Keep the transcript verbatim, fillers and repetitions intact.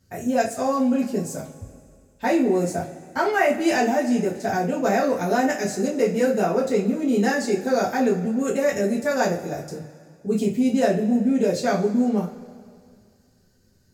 a iya tsawon mulkinsa. Haihuwarsa: an haifi Alhaji Dakta Ado Bayero a ranar ashirin da biyar ga watan Yuni na shekarar alif dubu ɗaya da ɗari tara da talatin. Wikipedia dubu biyu da sha hudu ma.